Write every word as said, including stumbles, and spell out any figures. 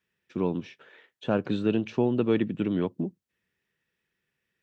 Meşhur olmuş. Şarkıcıların çoğunda böyle bir durum yok mu?